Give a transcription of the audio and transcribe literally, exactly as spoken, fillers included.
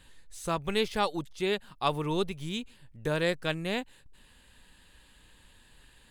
सभनें शा उच्चे अवरोध गी डरै कन्नै